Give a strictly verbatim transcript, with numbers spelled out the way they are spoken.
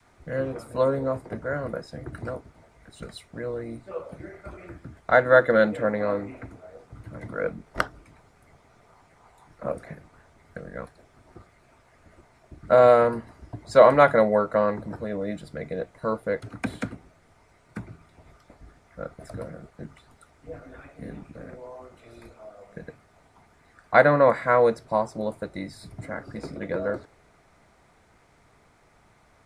And it's floating off the ground, I think. Nope. It's just really... I'd recommend turning on my grid. Okay. There we go. Um, so I'm not going to work on completely just making it perfect. But let's go ahead. Oops. And, uh, did it. I don't know how it's possible to fit these track pieces together.